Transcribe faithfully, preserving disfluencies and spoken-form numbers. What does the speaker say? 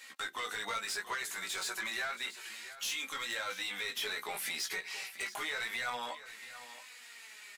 Per quello che riguarda i sequestri, diciassette miliardi, cinque miliardi invece le confische. E qui arriviamo